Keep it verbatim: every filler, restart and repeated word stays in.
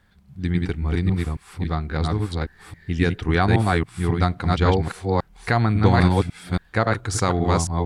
Димитър Маринов, Иван Газдов, Илия Троянов, Йордан Камджалов, Камен Доманов, Капка Савова,